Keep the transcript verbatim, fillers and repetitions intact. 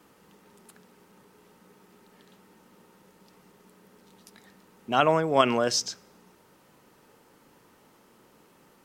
Not only one list,